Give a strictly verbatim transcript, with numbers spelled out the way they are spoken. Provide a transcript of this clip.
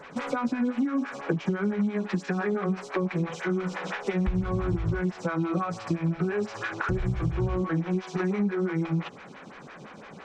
Starting with you, adrenaline you to die unspoken truth. Gaining over the race, I'm lost in bliss. Critical and he's lingering.